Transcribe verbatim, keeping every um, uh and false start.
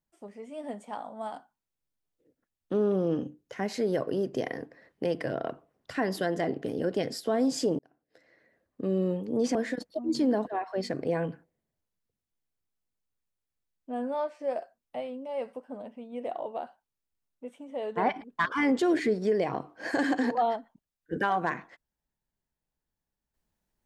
腐蚀性很强嘛。嗯，它是有一点那个碳酸在里边，有点酸性的。嗯，你想是酸性嗯，的话会什么样呢？难道是？哎，应该也不可能是医疗吧？这听起来有点哎，答离谱。案就是医疗，是吗？知道吧？